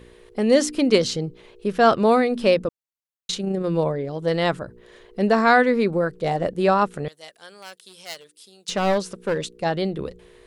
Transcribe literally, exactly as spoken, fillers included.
In this condition, he felt more incapable of finishing the memorial than ever, and the harder he worked at it, the oftener that unlucky head of King Charles the First got into it.